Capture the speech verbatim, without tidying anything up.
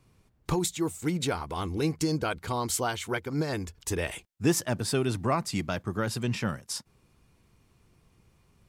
Post your free job on linkedin dot com slash recommend today. This episode is brought to you by Progressive Insurance.